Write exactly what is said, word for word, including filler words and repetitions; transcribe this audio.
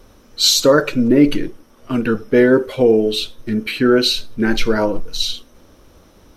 Stark naked under bare poles in puris naturalis.